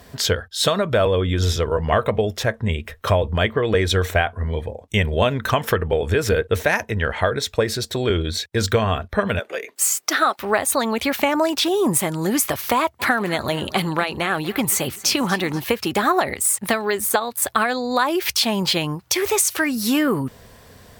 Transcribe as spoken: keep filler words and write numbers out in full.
Sir, Sonobello uses a remarkable technique called microlaser fat removal. In one comfortable visit, the fat in your hardest places to lose is gone permanently. Stop wrestling with your family jeans and lose the fat permanently. And right now, you can save two hundred fifty dollars. The results are life-changing. Do this for you.